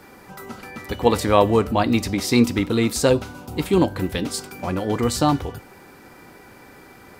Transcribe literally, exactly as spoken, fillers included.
The quality of our wood might need to be seen to be believed, so if you're not convinced, why not order a sample?